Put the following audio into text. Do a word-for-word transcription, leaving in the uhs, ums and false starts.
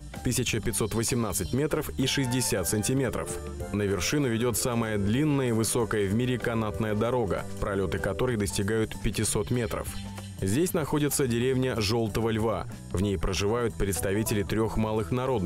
тысяча пятьсот восемнадцать метров и шестьдесят сантиметров. На вершину ведет самая длинная и высокая в мире канатная дорога, пролеты которой достигают пятисот метров. Здесь находится деревня Желтого Льва. В ней проживают представители трех малых народностей.